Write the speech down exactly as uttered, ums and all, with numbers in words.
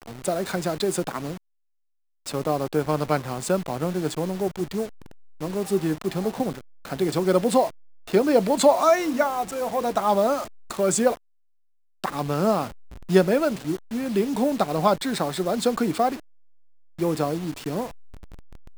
我们再来看一下这次打门，球到了对方的半场，先保证这个球能够不丢，能够自己不停的控制。看这个球给的不错，停的也不错。哎呀，最后的打门可惜了。打门啊也没问题，因为凌空打的话至少是完全可以发力。右脚一停，